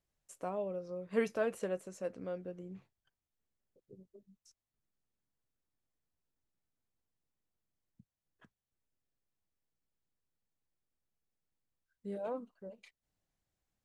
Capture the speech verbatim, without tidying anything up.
Star oder so. Harry Styles ist ja letzte Zeit immer in Berlin. Ja, okay.